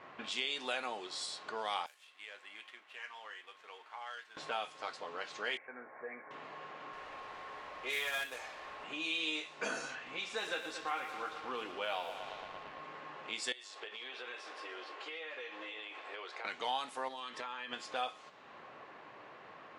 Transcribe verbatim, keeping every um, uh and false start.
Jay Leno's Garage. He has a YouTube channel where he looks at old cars and stuff, talks about restoration and things. And he he says that this product works really well. He says he's been using it since he was a kid, and he, it was kind of gone for a long time and stuff.